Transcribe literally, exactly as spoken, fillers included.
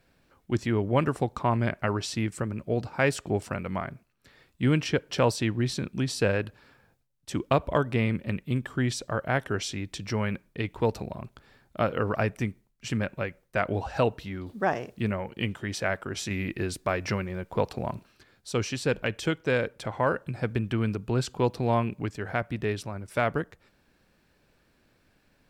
with you a wonderful comment I received from an old high school friend of mine. You and Ch- Chelsea recently said to up our game and increase our accuracy to join a quilt-along. Uh, or I think she meant like that will help you, right? You know, increase accuracy is by joining a quilt-along. So she said, I took that to heart and have been doing the Bliss quilt-along with your Happy Days line of fabric.